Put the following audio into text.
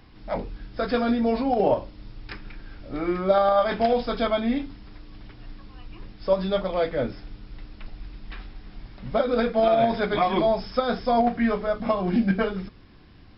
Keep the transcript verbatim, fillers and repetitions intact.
Ah oui. Satya Mani, bonjour. La réponse, Satya Mani? cent dix-neuf virgule quatre-vingt-quinze. Bonne réponse, ah ouais, effectivement. Bravo. cinq cents roupies offertes par Winners.